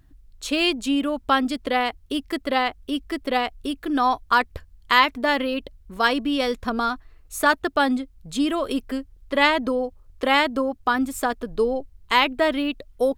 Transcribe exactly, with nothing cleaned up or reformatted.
छे जीरो पंज त्रै इक त्रै इक त्रै इक नौ अट्ठ ऐट द रेट वाईबीऐल्ल थमां सत्त पंज जीरो इक त्रै दो त्रै दो पंज सत्त दो ऐट द रेट ओ